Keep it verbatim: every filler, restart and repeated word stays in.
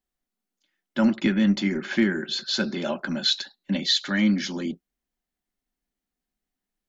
"Don't give in to your fears," said the alchemist, in a strangely